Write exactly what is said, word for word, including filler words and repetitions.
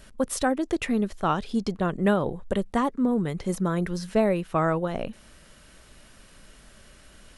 What started the train of thought he did not know, but at that moment his mind was very far away.